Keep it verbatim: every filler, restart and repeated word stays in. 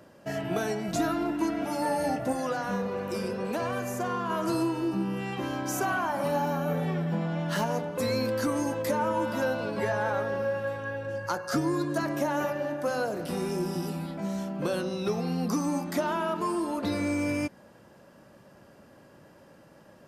Menjemputmu pulang, ingat selalu sayang, hatiku kau genggam. Aku takkan pergi menunggu kamu.